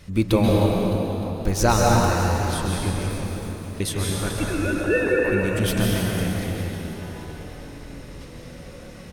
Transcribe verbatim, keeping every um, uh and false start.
Biton pesante sulle piede le sono ripartite, quindi giustamente